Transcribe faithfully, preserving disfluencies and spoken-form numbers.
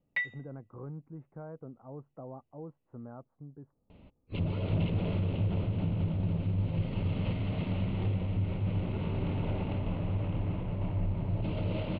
es mit einer Gründlichkeit und Ausdauer auszumerzen, bis